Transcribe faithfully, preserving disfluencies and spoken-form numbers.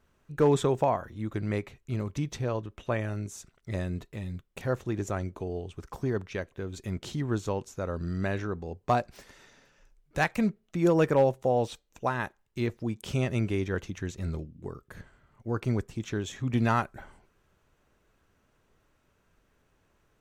go so far. You can make, you know, detailed plans and and carefully designed goals with clear objectives and key results that are measurable. But that can feel like it all falls flat if we can't engage our teachers in the work. Working with teachers who do not